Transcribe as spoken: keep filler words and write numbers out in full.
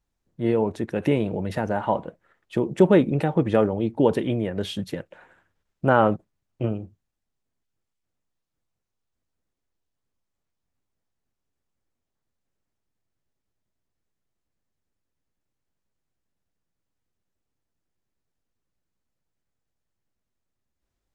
也有这个电影我们下载好的，就就会应该会比较容易过这一年的时间。那嗯，